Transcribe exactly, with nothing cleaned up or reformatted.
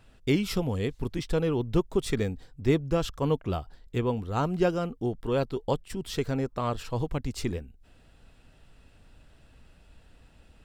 এই সময়ে প্রতিষ্ঠানের অধ্যক্ষ ছিলেন দেবদাস কনকলা এবং রামজাগান ও প্রয়াত অচ্যুত সেখানে তাঁর সহপাঠী ছিলেন।